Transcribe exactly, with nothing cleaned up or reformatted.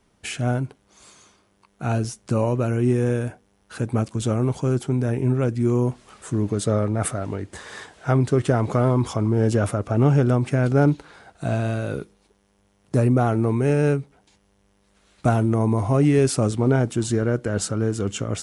شن از دعا برای خدمتگزاران خودتون در این رادیو فروگذار نفرمایید. همینطور که همکارم خانم جعفرپناه اعلام کردن، در این برنامه برنامه های سازمان حج و زیارت در سال هزار و چهارصد